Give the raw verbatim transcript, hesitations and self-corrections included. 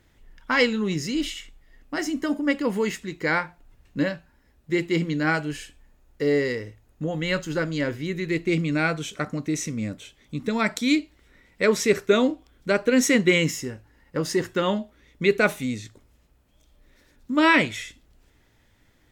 Ah, ele não existe? Mas então como é que eu vou explicar, né, determinados é, momentos da minha vida e determinados acontecimentos? Então aqui é o sertão da transcendência, é o sertão metafísico. Mas